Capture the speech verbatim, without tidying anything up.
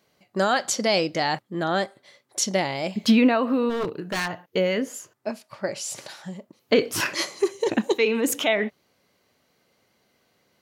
Not today, Death. Not today. Do you know who that is? Of course not. It's a famous character.